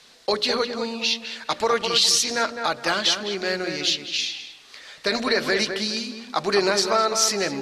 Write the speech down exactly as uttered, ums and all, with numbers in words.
Otěhotníš a porodíš syna a dáš mu jméno Ježíš. Ten bude veliký a bude nazván synem